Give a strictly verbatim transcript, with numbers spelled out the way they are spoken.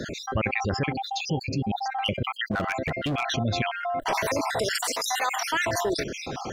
para que se acerque a su oficina y la imaginación.